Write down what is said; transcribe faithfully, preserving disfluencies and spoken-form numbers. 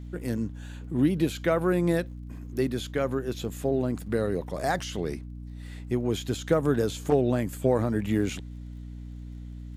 In rediscovering it, they discover it's a full-length burial cloth. Actually, it was discovered as full-length four hundred years